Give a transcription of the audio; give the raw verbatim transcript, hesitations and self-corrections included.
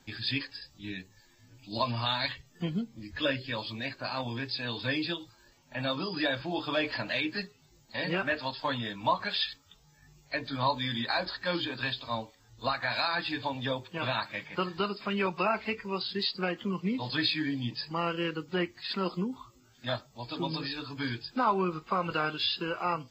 je gezicht, je lang haar, mm-hmm. je kleed je als een echte ouderwetse Hells Angel. En nou wilde jij vorige week gaan eten, hè, ja. met wat van je makkers. En toen hadden jullie uitgekozen het restaurant La Garage van Joop ja, Braakhekken. Dat, dat het van Joop Braakhekken was, wisten wij toen nog niet. Dat wisten jullie niet. Maar uh, dat bleek snel genoeg. Ja, wat, toen, wat is er gebeurd? Nou, uh, we kwamen daar dus uh, aan